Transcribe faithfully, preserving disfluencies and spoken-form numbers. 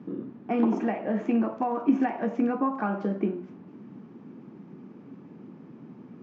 and it's like a Singapore it's like a Singapore culture thing.